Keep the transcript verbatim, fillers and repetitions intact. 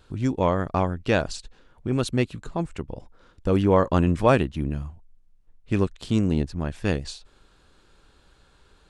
You are our guest. We must make you comfortable, though you are uninvited, you know." He looked keenly into my face.